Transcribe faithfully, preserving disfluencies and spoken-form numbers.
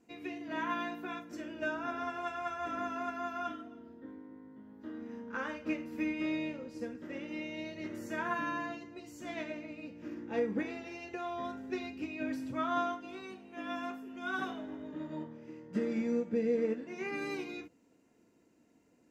Living life after love, I can feel something inside me say, I really don't think you're strong enough, no. Do you believe?